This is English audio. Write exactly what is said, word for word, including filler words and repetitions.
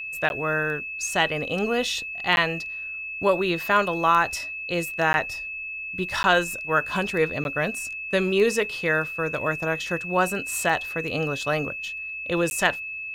that were set in English. And what we've found a lot is that because we're a country of immigrants, the music here for the Orthodox Church wasn't set for the English language. It was set